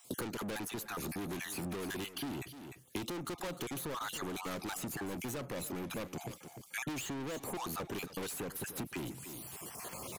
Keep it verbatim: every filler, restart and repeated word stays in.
Контрабандистов двигались вдоль реки, и только потом сворачивали на относительно безопасную тропу, ведущую в обход запретного сердца степей.